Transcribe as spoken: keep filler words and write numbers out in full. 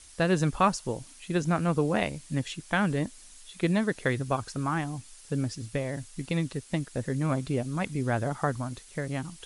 That is impossible. She does not know the way, and if she found it, she could never carry the box a mile, said Missus Bear, beginning to think that her new idea might be rather a hard one to carry out.